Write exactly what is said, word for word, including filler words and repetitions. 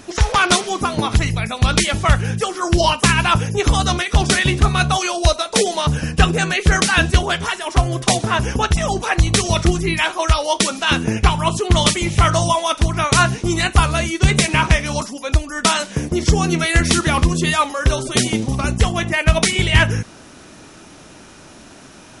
说话能不脏吗？黑板上的裂缝就是我砸的，你喝的每口水里他妈都有我的吐沫。整天没事干就会趴小窗户偷看，我就怕你救我出气，然后让我滚蛋。找不着凶手的逼事儿都往我头上安，一年攒了一堆检查，还给我处分通知单。你说你为人师表，出血样本就随地吐痰，就会舔着个逼脸。